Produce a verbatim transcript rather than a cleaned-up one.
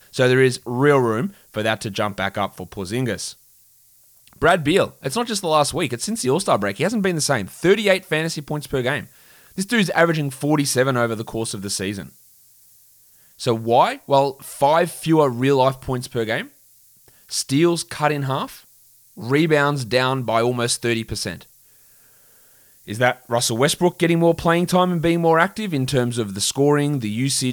So there is real room for that to jump back up for Porzingis. Brad Beal, it's not just the last week, it's since the All-Star break. He hasn't been the same. thirty-eight fantasy points per game. This dude's averaging forty-seven over the course of the season. So why? Well, five fewer real-life points per game. Steals cut in half. Rebounds down by almost thirty percent. Is that Russell Westbrook getting more playing time and being more active in terms of the scoring, the usage,